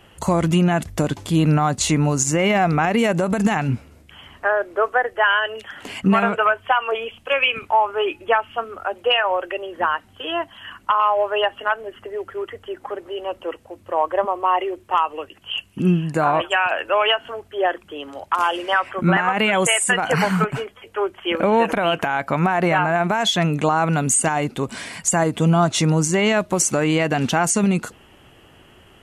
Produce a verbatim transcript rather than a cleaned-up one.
koordinatorki Noći muzeja. Marija, dobar dan. Dobar dan. Moram Na... da vas samo ispravim. Ove, ja sam deo organizacije, a ove, ja se nadam da ćete vi uključiti koordinatorku programa Mariju Pavlović. Da. A, ja, o, ja sam u P R timu, ali nema problema. Marija, sva... ćemo kroz instituciju. Upravo tako. Marija, da. Na vašem glavnom sajtu, sajtu Noći muzeja, postoji jedan časovnik